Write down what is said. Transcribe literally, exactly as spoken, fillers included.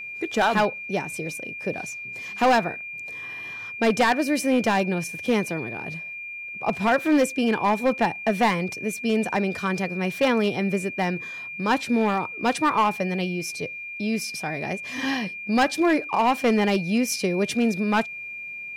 Good job. How, yeah, seriously, kudos. However, my dad was recently diagnosed with cancer. Oh my God. Apart from this being an awful event, this means I'm in contact with my family and visit them much more, much more often than I used to. Used, sorry guys, much more often than I used to, which means much.